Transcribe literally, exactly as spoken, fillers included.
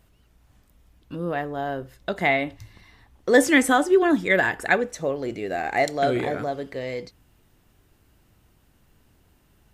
Ooh, I love. Okay. Listeners, tell us if you want to hear that, because I would totally do that. I love, oh, yeah. I love a good...